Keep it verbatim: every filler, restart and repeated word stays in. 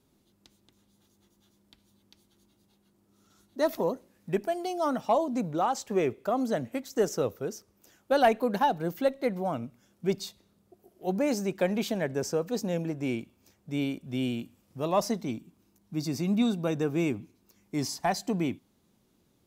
Therefore, depending on how the blast wave comes and hits the surface, well, I could have reflected one which obeys the condition at the surface, namely the, the, the velocity which is induced by the wave is has to be